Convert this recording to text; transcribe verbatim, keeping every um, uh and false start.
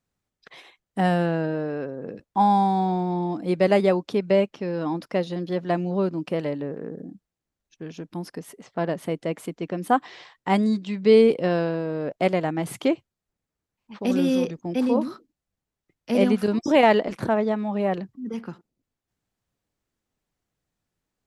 Heu, en et bah, là, il y a au Québec, heu, en tout cas Geneviève Lamoureux, donc elle elle, heu, je je pense que c'est voilà, ça a été accepté comme ça. Annie Dubé, heu, elle, elle a masqué pour Elle le jour du est elle est d'où? concours. Elle est Elle en est de France? Montréal, elle travaille à Montréal. D'accord.